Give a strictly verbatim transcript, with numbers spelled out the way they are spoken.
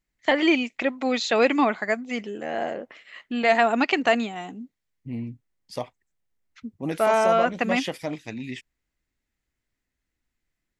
خلي الكريب والشاورما والحاجات دي ل- لأماكن تانية يعني. مم. صح. ونتفسح بقى، فتمام. نتمشى في خان الخليلي.